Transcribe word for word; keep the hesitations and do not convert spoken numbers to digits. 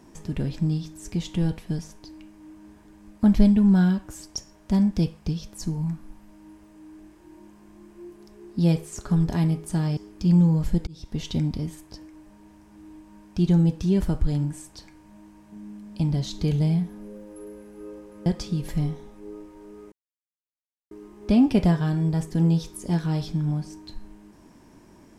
dass du durch nichts gestört wirst. Und wenn du magst, dann deck dich zu. Jetzt kommt eine Zeit, die nur für dich bestimmt ist, die du mit dir verbringst, in der Stille, der Tiefe. Denke daran, dass du nichts erreichen musst.